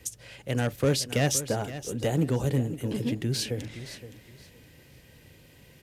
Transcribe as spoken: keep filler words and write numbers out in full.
And our first guest, uh, Danny, go ahead and, and introduce her.